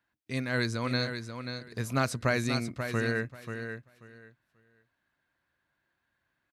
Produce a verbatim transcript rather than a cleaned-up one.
in Arizona. In Arizona, it's not surprising, it's not surprising for, for, for